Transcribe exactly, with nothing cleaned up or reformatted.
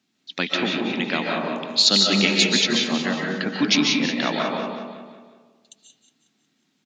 by Tomo Hinagawa, son of the gang's original founder, Kakuji Hinagawa.